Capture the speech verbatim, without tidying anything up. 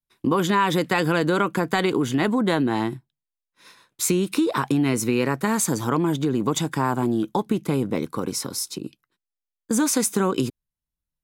Možná, že takhle do roka tady už nebudeme. Psíky a iné zvieratá sa zhromaždili v očakávaní opitej veľkorysosti. So sestrou ich